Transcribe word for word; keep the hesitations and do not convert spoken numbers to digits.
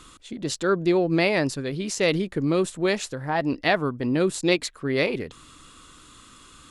She disturbed the old man so that he said he could most wish there hadn't ever been no snakes created.